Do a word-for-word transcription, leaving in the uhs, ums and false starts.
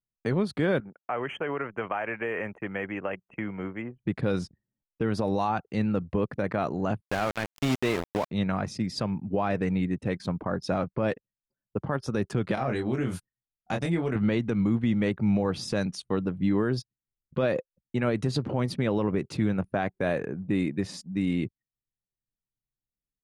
It was good I wish they would have divided it into maybe like two movies. because there was a lot in the book that got left out. I see they, you know, I see some why they need to take some parts out, but the parts that they took out, it would have, I think it would have made the movie make more sense for the viewers. But you know, it disappoints me a little bit too in the fact that the this the